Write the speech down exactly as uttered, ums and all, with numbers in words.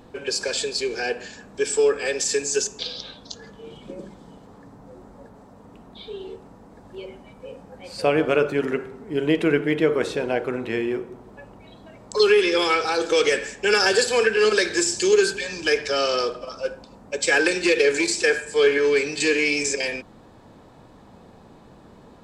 discussions you've had before and since this. Sorry, Bharat, you'll, re- you'll need to repeat your question. I couldn't hear you. Oh, really? Oh, I'll go again. No, no, I just wanted to know, like, this tour has been like a, a, a challenge at every step for you, injuries and